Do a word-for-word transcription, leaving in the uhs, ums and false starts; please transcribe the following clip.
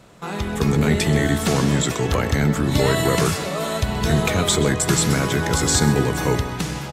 from the nineteen eighty-four musical by Andrew Lloyd Webber, encapsulates this magic as a symbol of hope.